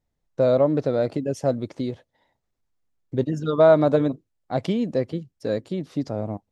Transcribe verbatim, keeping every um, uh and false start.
الطيران بتبقى اكيد اسهل بكتير. بالنسبه بقى ما دام اكيد اكيد اكيد في طيران.